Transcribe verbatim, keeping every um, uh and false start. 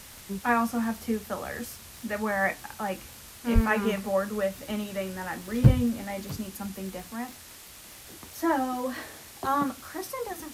I also have two fillers that where, like, mm. if I get bored with anything that I'm reading and I just need something different. So, um, Kristen doesn't